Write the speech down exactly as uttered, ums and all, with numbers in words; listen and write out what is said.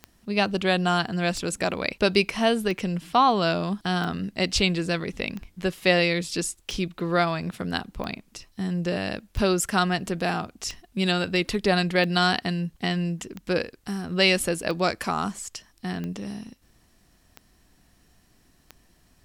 We got the dreadnought and the rest of us got away. But because they can follow, um, it changes everything. The failures just keep growing from that point. And uh, Poe's comment about, you know, that they took down a dreadnought and, and but uh, Leia says, at what cost? And uh,